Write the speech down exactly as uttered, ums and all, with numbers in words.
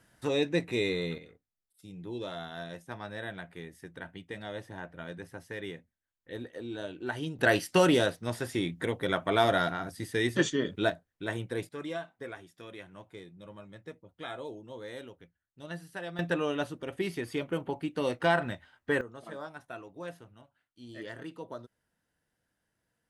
Eso es de que, sin duda, esta manera en la que se transmiten a veces a través de esa serie, el- el- la- las intrahistorias, no sé si creo que la palabra así se Sí, dice, sí. la- las intrahistorias de las historias, ¿no? Que normalmente, pues claro, uno ve lo que, no necesariamente lo de la superficie, siempre un poquito de carne, pero no se Bueno, van hasta los huesos, ¿no? Y es exacto. rico cuando